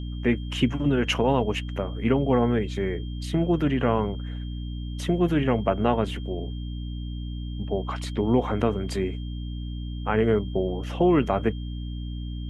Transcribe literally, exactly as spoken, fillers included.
내 기분을 전환하고 싶다. 이런 거라면 이제 친구들이랑, 친구들이랑 만나가지고 뭐 같이 놀러 간다든지 아니면 뭐 서울 나들